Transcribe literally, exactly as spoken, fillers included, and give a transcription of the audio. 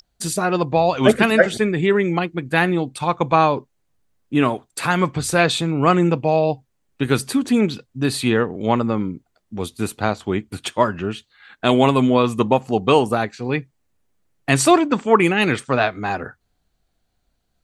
side of the ball. It was kind of interesting to hearing Mike McDaniel talk about, you know, time of possession, running the ball, because two teams this year, one of them was this past week, the Chargers, and one of them was the Buffalo Bills, actually. And so did the 49ers, for that matter.